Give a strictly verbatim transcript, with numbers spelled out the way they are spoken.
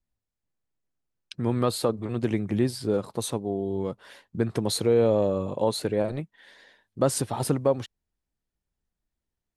المهم يس الجنود الانجليز اغتصبوا بنت مصريه قاصر يعني. بس فحصلت بقى